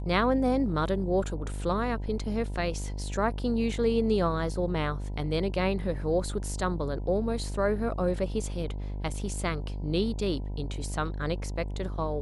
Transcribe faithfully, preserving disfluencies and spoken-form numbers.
Now and then, mud and water would fly up into her face, striking usually in the eyes or mouth, and then again her horse would stumble and almost throw her over his head as he sank knee-deep into some unexpected hole.